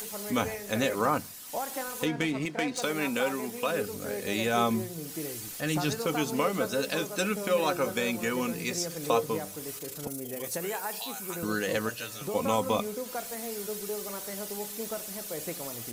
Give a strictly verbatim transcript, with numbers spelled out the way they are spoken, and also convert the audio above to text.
mate, and that run. He beat he beat so many notable players, mate. He um and he just took his moments. It, it didn't feel like a Van Gogh-esque type of averages and whatnot, but